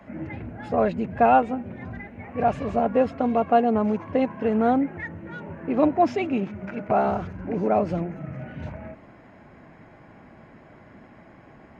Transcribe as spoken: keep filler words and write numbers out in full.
pessoas de casa. Graças a Deus estamos batalhando há muito tempo, treinando. E vamos conseguir ir para o Ruralzão.